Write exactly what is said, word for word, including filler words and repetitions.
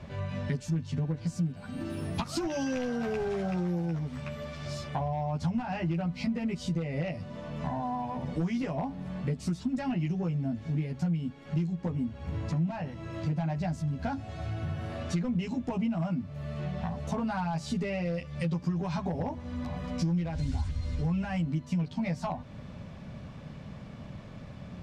매출을 기록을 했습니다. 박수! 어, 정말 이런 팬데믹 시대에 어, 오히려 매출 성장을 이루고 있는 우리 애터미 미국 법인 정말 대단하지 않습니까? 지금 미국 법인은 어, 코로나 시대에도 불구하고 줌이라든가 온라인 미팅을 통해서